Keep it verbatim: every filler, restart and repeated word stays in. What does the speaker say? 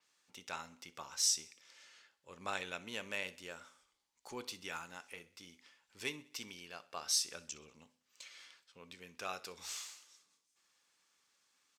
tanti tanti passi. Ormai la mia media quotidiana è di ventimila passi al giorno. Sono diventato